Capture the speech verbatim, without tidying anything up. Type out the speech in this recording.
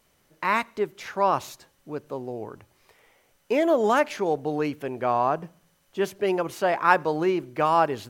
active trust with the Lord. Intellectual belief in God, just being able to say, I believe God is